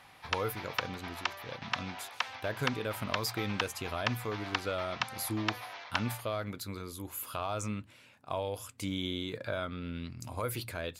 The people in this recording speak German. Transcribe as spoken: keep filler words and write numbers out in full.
häufig auf Amazon gesucht werden. Und da könnt ihr davon ausgehen, dass die Reihenfolge dieser Suchanfragen bzw. Suchphrasen auch die ähm, Häufigkeit